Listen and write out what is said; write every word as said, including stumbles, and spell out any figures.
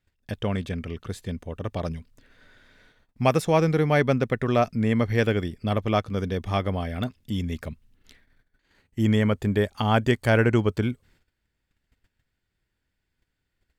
Attorney general Christian Porter പറഞ്ഞു. മതസ്വാതന്ത്ര്യവുമായി ബന്ധപ്പെട്ടുള്ള നിയമഭേദഗതി നടപ്പിലാക്കുന്നതിന്റെ ഭാഗമായാണ് ഈ നീക്കം. ഈ നിയമത്തിന്റെ ആദ്യ കരട് രൂപത്തിൽ